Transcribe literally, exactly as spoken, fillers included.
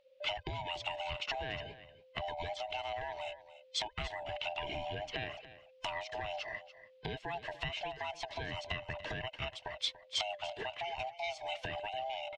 Kaboom is going extra late, and the winds are getting early, so everyone can go home in time. There's Granger, offering professional grade supplies backed by product experts, so you can quickly and easily find what you need.